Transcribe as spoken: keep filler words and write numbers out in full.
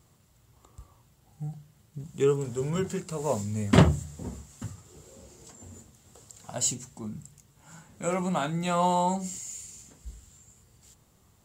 어? 여러분 눈물 필터가 없네요. 아쉽군. 여러분 안녕.